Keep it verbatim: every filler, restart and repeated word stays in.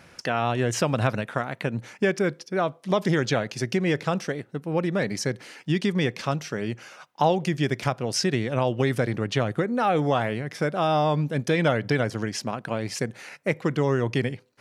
Uh, you know, someone having a crack, and yeah, to, to, I'd love to hear a joke. He said, "Give me a country." But what do you mean? He said, "You give me a country, I'll give you the capital city, and I'll weave that into a joke." I went, "No way!" I said, um, and Dino, Dino's a really smart guy. He said, "Equatorial Guinea."